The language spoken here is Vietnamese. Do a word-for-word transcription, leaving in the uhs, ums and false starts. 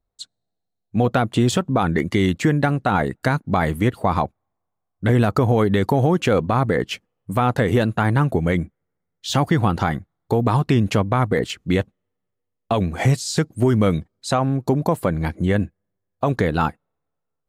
một tạp chí xuất bản định kỳ chuyên đăng tải các bài viết khoa học. Đây là cơ hội để cô hỗ trợ Babbage và thể hiện tài năng của mình. Sau khi hoàn thành, cô báo tin cho Babbage biết. Ông hết sức vui mừng, song cũng có phần ngạc nhiên. Ông kể lại,